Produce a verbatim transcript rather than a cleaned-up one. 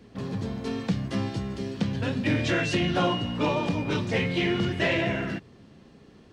The New Jersey Local will take you there.